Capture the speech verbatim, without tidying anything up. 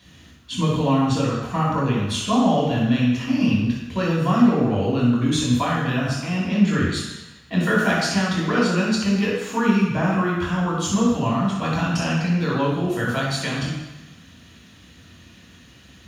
Smoke alarms that are properly installed and maintained play a vital role in reducing fire deaths and injuries. And Fairfax County residents can get free battery-powered smoke alarms by contacting their local Fairfax County